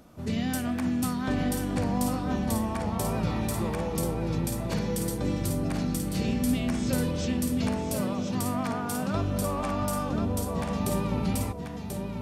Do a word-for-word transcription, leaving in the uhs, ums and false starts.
Been a mile for a heart of gold. Keep me searching for a heart of gold.